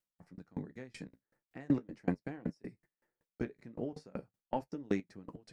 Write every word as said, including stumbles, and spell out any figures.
from the congregation and limit transparency, but it can also often lead to an